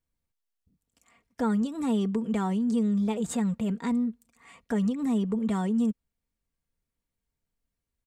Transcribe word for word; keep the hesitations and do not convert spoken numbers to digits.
Có những ngày bụng đói nhưng lại chẳng thèm ăn. Có những ngày bụng đói nhưng